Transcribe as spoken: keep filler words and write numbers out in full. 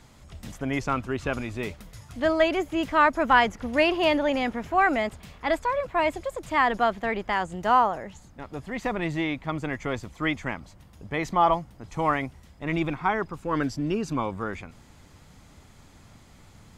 It's the Nissan three seventy Z. The latest Z car provides great handling and performance at a starting price of just a tad above thirty thousand dollars. Now, the three seventy Z comes in a choice of three trims: the base model, the Touring, and an even higher performance Nismo version.